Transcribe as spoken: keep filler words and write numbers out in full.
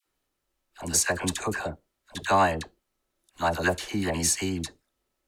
and the second cooker, and died, neither left he any seed.